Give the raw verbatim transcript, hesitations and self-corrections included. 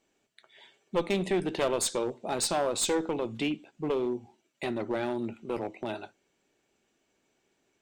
Looking through the telescope, I saw a circle of deep blue and the round little planet.